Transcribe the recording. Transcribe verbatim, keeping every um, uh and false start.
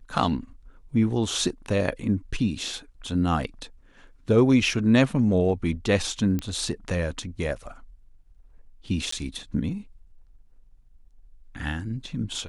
Come, we will sit there in peace tonight, though we should never more be destined to sit there together. He seated me, and himself.